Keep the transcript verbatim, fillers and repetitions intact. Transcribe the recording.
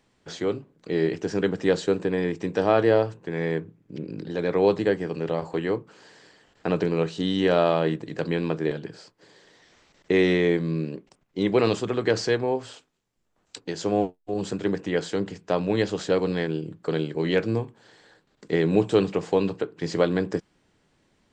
investigación. Eh, este centro de investigación tiene distintas áreas, tiene mm, el área de robótica, que es donde trabajo yo, nanotecnología y, y también materiales. Eh, y bueno, nosotros lo que hacemos, eh, somos un centro de investigación que está muy asociado con el, con el gobierno. Eh, muchos de nuestros fondos pr- principalmente